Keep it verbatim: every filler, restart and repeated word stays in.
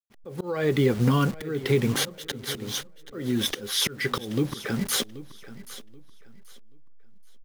A variety of non-irritating substances are used as surgical lubricants.